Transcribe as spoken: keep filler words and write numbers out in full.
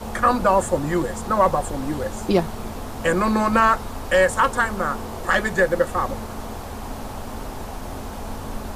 come down from U S. Now about from U S. Yeah. And no no na eh that time na private jet never farm.